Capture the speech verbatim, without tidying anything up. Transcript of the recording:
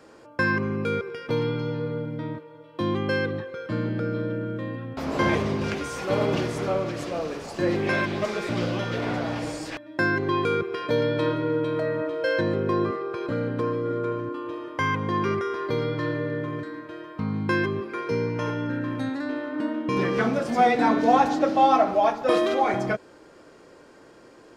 Slowly, slowly, slowly, straight. Come this way a little bit. Come this way, now watch the bottom, watch those points. Come